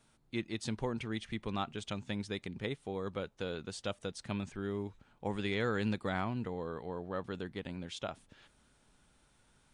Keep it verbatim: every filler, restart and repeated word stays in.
it, it's important to reach people not just on things they can pay for, but the, the stuff that's coming through over the air or in the ground or, or wherever they're getting their stuff.